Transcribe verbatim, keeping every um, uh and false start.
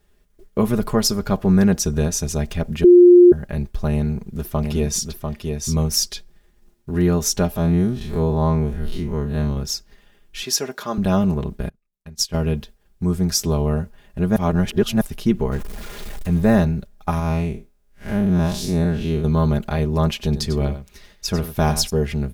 Over the course of a couple minutes of this, as I kept j- and playing the funkiest, the funkiest, most real stuff I knew to go along with her keyboard demos, she sort of calmed down a little bit and started moving slower, and eventually she didn't have the keyboard. And then I, in the moment, I launched into a sort of fast version of